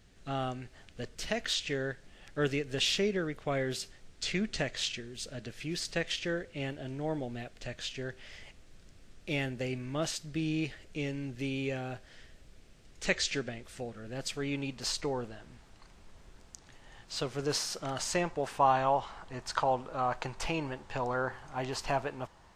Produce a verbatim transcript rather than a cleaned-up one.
Um, the texture, or the, the shader requires two textures, a diffuse texture and a normal map texture, and they must be in the uh, texture bank folder. That's where you need to store them. So for this uh, sample file, it's called uh, containment pillar. I just have it in a